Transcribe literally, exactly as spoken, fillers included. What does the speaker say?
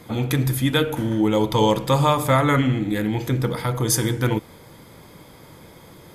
ممكن تفيدك، ولو طورتها فعلا يعني ممكن تبقى حاجة كويسة جدا.